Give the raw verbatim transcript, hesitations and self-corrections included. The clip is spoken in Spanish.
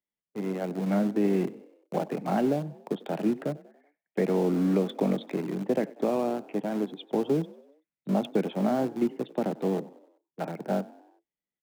eh, algunas de Guatemala, Costa Rica, pero los con los que yo interactuaba, que eran los esposos, unas personas listas para todo, la verdad.